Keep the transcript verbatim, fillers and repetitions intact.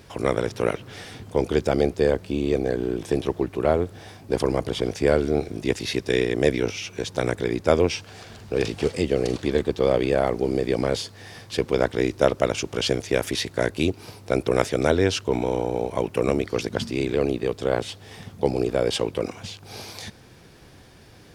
Jornada electoral, concretamente aquí en el Centro Cultural, de forma presencial, diecisiete medios están acreditados. Ello no impide que todavía algún medio más se pueda acreditar para su presencia física aquí, tanto nacionales como autonómicos de Castilla y León y de otras comunidades autónomas.